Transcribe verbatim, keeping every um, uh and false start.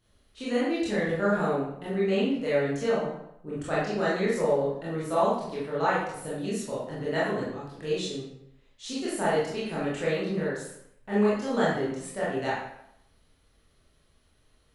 She then returned to her home and remained there until, when twenty-one years old and resolved to give her life to some useful and benevolent occupation, she decided to become a trained nurse and went to London to study that.